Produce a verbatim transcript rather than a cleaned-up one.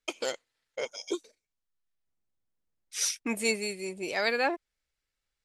Sí, sí, sí, sí. A ver, dame.